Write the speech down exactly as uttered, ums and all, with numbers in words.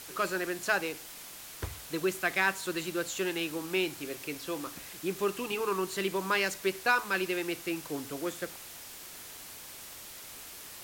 cosa ne pensate di questa cazzo di situazione nei commenti, perché insomma gli infortuni uno non se li può mai aspettare, ma li deve mettere in conto. Questo è